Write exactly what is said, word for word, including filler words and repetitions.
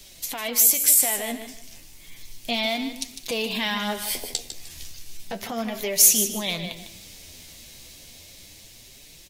five, six, seven, and they have a pawn of their seat win.